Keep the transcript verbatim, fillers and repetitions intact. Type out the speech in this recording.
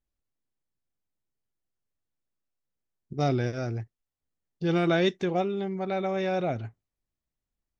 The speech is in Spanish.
Dale, dale. Yo no la he visto, igual en bala la voy a ver ahora.